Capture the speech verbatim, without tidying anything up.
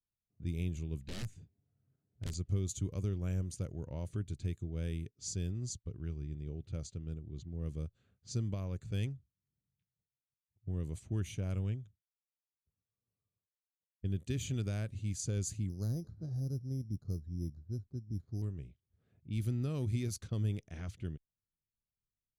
the angel of death, as opposed to other lambs that were offered to take away sins, but really in the Old Testament it was more of a symbolic thing, more of a foreshadowing. In addition to that, he says, he ranks ahead of me because he existed before me, even though he is coming after me.